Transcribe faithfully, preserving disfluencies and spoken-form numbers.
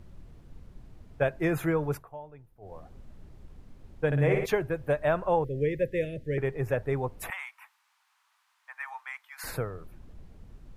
that Israel was calling for. The nature, that the M O, the way that they operated is that they will take and they will make you serve.